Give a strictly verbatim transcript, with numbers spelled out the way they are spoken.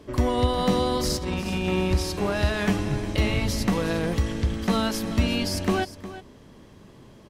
Equals C squared, A squared, plus B squared.